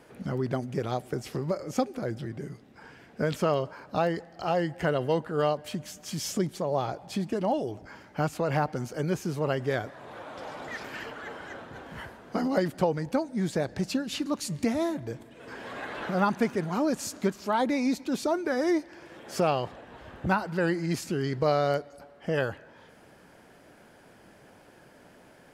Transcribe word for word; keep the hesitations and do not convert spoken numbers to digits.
Now, we don't get up, it's for, sometimes we do. And so I, I kind of woke her up. She, she sleeps a lot. She's getting old. That's what happens, and this is what I get. My wife told me, don't use that picture. She looks dead. And I'm thinking, well, it's Good Friday, Easter Sunday. So not very Eastery, but here.